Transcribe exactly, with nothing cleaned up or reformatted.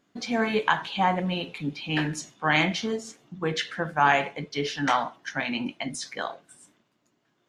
Military Academy contains branches which provide additional training and skills.